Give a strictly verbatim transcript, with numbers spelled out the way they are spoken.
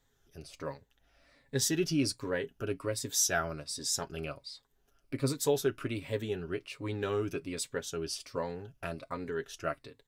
and strong. Acidity is great, but aggressive sourness is something else. Because it's also pretty heavy and rich, we know that the espresso is strong and under-extracted.